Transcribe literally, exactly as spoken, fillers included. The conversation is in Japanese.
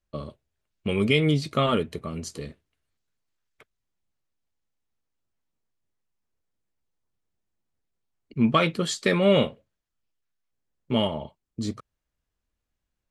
あ、もう無限に時間あるって感じで。バイトしても、まあ、時